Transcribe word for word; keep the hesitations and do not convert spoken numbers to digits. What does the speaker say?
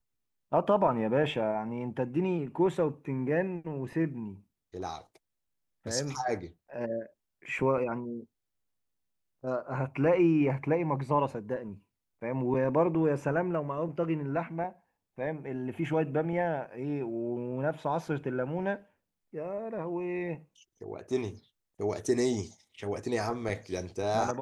اه طبعا يا باشا، يعني انت اديني كوسة وبتنجان وسيبني. العب. بس في فاهم. حاجة. آه شو يعني. آه هتلاقي هتلاقي مجزرة صدقني. فاهم، وبرضه يا سلام لو معاهم طاجن اللحمة. فاهم، اللي فيه شوية بامية ايه ونفس عصرة الليمونة. يا لهوي. شوقتني. شوقتني شوقتني يا عمك، ده انت. ما انا